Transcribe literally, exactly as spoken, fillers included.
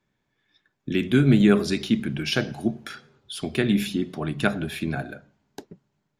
Les deux meilleures équipes de chaque groupe sont qualifiées pour les quarts de finale.